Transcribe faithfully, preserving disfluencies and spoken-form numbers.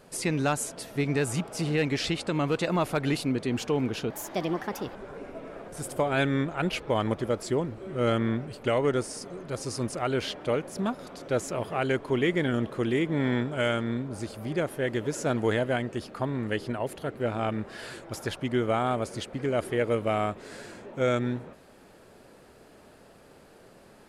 Ein bisschen Last wegen der siebzigjährigen Geschichte. Man wird ja immer verglichen mit dem Sturmgeschütz der Demokratie. Es ist vor allem Ansporn, Motivation. Ich glaube, dass, dass es uns alle stolz macht, dass auch alle Kolleginnen und Kollegen ähm, sich wieder vergewissern, woher wir eigentlich kommen, welchen Auftrag wir haben, was der Spiegel war, was die Spiegel-Affäre war. Ähm